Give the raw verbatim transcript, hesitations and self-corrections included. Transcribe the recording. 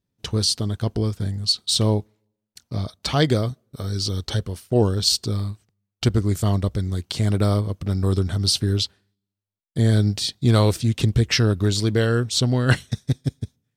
twist on a couple of things. So uh, taiga uh, is a type of forest uh, typically found up in like Canada, up in the northern hemispheres. And, you know, if you can picture a grizzly bear somewhere,